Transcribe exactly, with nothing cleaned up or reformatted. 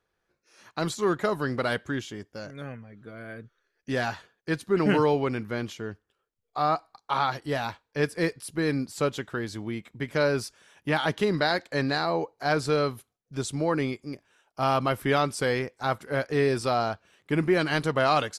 I'm still recovering, but I appreciate that. Oh my God. Yeah, it's been a whirlwind adventure. Uh, uh, yeah, it's it's been such a crazy week because yeah, I came back and now as of this morning, uh, my fiance after uh, is uh gonna be on antibiotics.